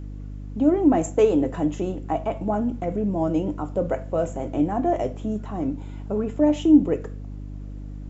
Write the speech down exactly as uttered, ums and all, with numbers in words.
During my stay in the country, I ate one every morning after breakfast and another at tea time, a refreshing break.